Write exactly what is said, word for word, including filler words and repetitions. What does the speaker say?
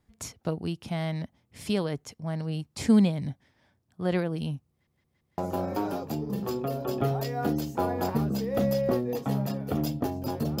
but we can feel it when we tune in, literally.